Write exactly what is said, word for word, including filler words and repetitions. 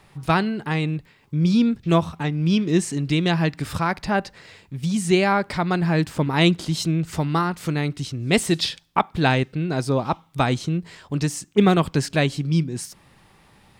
wann ein Meme noch ein Meme ist, indem er halt gefragt hat, wie sehr kann man halt vom eigentlichen Format, von der eigentlichen Message ableiten, also abweichen und es immer noch das gleiche Meme ist.